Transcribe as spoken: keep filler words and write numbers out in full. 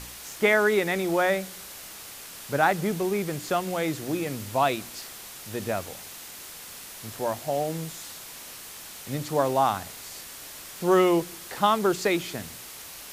scary in any way, but I do believe in some ways we invite the devil into our homes and into our lives through conversation,